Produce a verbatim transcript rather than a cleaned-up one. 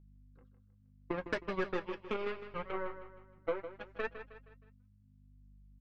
Piensa que yo te dije solo dos veces.